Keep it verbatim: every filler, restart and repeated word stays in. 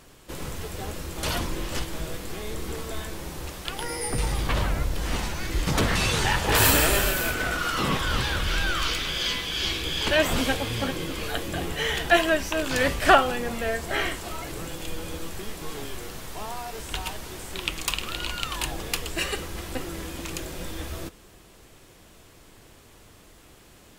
There's no one. I was just recalling him there.